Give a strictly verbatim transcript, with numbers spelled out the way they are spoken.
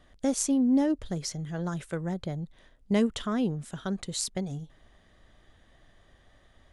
There seemed no place in her life for Reddin, no time for Hunter Spinney.